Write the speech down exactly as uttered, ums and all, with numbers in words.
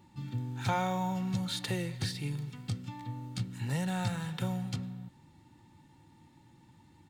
I almost text you, and then I don't.